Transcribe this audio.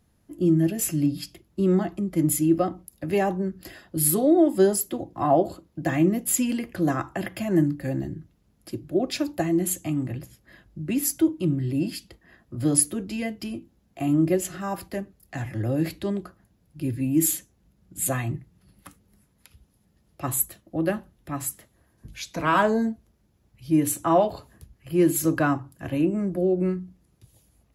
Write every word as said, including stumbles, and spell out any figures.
inneres Licht immer intensiver werden, so wirst du auch deine Ziele klar erkennen können. Die Botschaft deines Engels: Bist du im Licht, wirst du dir die engelshafte Erleuchtung gewiss sein. Passt, oder? Passt. Strahlen, hier ist auch, hier ist sogar Regenbogen.